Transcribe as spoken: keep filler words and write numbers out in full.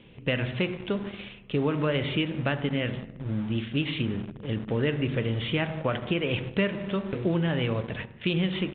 perfecto que, vuelvo a decir, va a tener difícil el poder diferenciar cualquier experto una de otra. Fíjense